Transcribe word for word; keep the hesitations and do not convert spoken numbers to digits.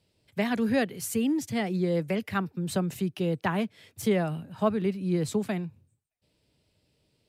Hvad har du hørt senest her i øh, valgkampen, som fik øh, dig til at hoppe lidt i øh, sofaen?